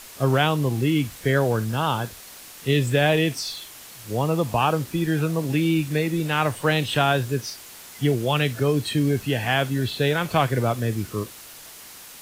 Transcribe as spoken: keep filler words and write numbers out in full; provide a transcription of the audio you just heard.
around the league, fair or not, is that it's one of the bottom feeders in the league, maybe not a franchise that's you want to go to if you have your say. And I'm talking about maybe for